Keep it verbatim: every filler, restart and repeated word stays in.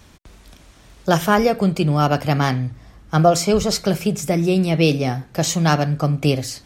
La falla continuava cremant, amb els seus esclafits de llenya vella, que sonaven com tirs.